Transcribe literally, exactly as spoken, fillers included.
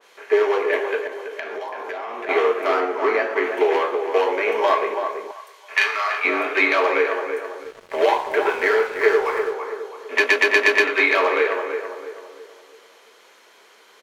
Stairway exit and walk down to your assigned re-entry floor or main lobby. Do not use the elevator. Walk to the nearest stairway. Do the elevator.